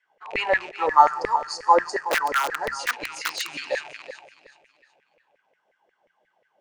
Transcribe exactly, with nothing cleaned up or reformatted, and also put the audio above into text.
Appena diplomato, svolge con onore il servizio civile.